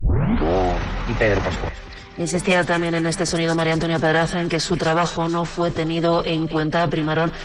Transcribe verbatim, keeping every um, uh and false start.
y Pedro Pascual. Insistía también en este sonido María Antonia Pedraza en que su trabajo no fue tenido en cuenta. Primaron